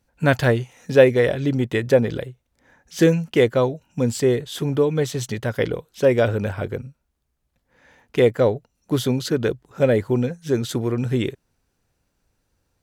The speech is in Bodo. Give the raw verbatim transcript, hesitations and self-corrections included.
नाथाय जायगाया लिमिटेड जानायलाय, जों केकआव मोनसे सुंद' मेसेजनि थाखायल' जायगा होनो हागोन। केकआव गुसुं सोदोब होनायखौनो जों सुबुरुन होयो।